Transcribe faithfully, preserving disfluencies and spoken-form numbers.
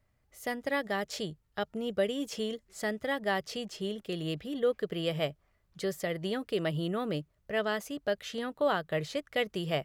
संतरागाछी अपनी बड़ी झील संतरागाछी झील के लिए भी लोकप्रिय है, जो सर्दियों के महीनों में प्रवासी पक्षियों को आकर्षित करती है।